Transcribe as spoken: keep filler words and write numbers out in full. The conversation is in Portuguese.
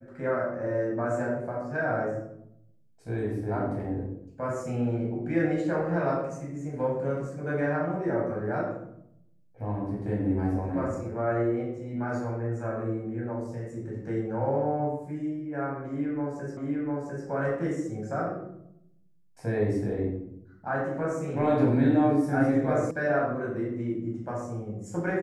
porque é baseado em fatos reais, Sei, sei, sabe? entendo. Tipo assim, o pianista é um relato que se desenvolve durante a Segunda Guerra Mundial, tá ligado? Pronto, entendi mais ou Tipo menos. assim, vai entre mais ou menos ali mil novecentos e trinta e nove a mil novecentos e quarenta e cinco, sabe? Sei, sei. Aí, tipo assim, Pronto, aí, tipo assim, a mil novecentos e quarenta. esperadora de, de, de, tipo assim, de sobreviver